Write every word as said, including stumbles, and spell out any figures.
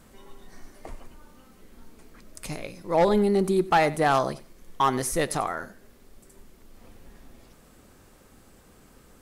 Okay, Rolling in the Deep by Adele on the sitar.